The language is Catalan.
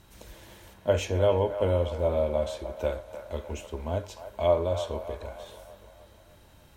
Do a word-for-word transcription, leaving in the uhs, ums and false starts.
Això era bo per als de la ciutat, acostumats a les òperes.